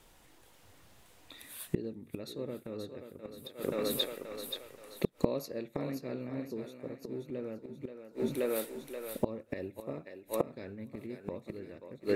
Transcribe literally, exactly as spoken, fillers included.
इधर प्लस हो रहा था उधर तो cos अल्फा निकालना है तो उस तरफ रूट लगा दूँ लगा दूँ लगा दूँ और अल्फा अल्फा निकालने के लिए cos उधर जाकर